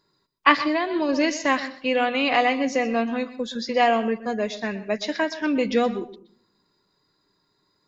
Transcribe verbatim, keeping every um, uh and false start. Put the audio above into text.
اخیراً موضع سختگیرانه‌ای علیه زندان‌های خصوصی در آمریکا داشتند و چقدر هم به‌جا بود.